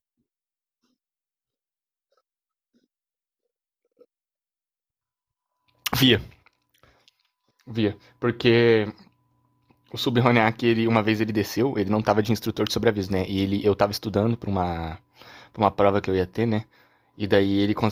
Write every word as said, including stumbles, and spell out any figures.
Via. Via. Porque o Subhoniak, ele, uma vez ele desceu, ele não tava de instrutor de sobreaviso, né? E ele, eu tava estudando pra uma, pra uma prova que eu ia ter, né? E daí ele